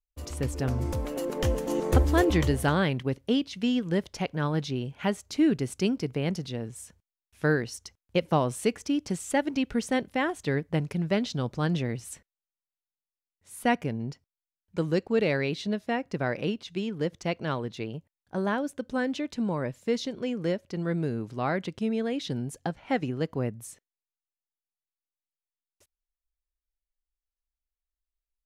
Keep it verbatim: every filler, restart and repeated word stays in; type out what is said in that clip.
system. A plunger designed with H V lift technology has two distinct advantages. First, it falls sixty to seventy percent faster than conventional plungers. Second, the liquid aeration effect of our H V lift technology allows the plunger to more efficiently lift and remove large accumulations of heavy liquids.